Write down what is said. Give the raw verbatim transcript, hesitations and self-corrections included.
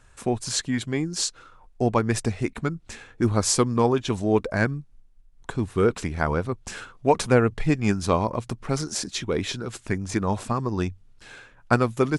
Fortescue's means, or by Mister Hickman, who has some knowledge of Lord M., covertly, however, what their opinions are of the present situation of things in our family, and of the